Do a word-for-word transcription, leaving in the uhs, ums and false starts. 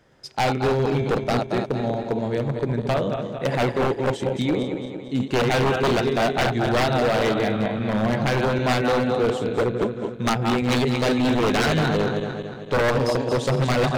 algo importante, como, como habíamos comentado, es algo positivo y que es algo que la está ayudando a ella, no, no es algo malo dentro de su cuerpo, más bien ella está liberando todas esas cosas malas